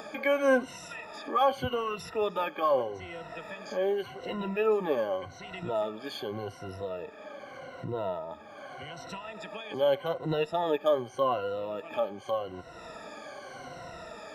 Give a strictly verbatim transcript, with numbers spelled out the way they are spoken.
Goodness, Rashidov scored that goal. He's in the middle now. Nah, position this is like, nah. No, no time they cut inside, they're like cut inside.